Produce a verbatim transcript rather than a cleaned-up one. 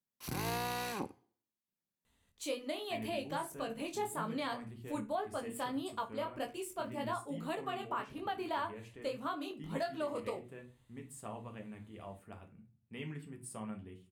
चेन्नई येथे एका स्पर्धेच्या सामन्यात फुटबॉल पंचांनी आपल्या प्रतिस्पर्ध्याला उघडपणे पाठिंबा दिला तेव्हा मी भडकलो होतो.